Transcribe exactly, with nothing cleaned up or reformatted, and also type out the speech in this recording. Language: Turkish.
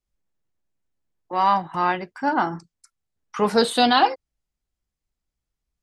Wow, harika. Profesyonel